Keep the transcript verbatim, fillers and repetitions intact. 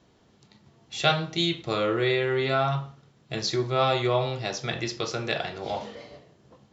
Shanti Pereira and Silvia Yong has met this person that I know of